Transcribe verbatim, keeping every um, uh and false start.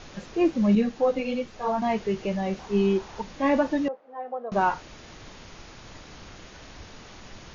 スペースも有効的に使わないといけないし、置きたい場所に置けないものが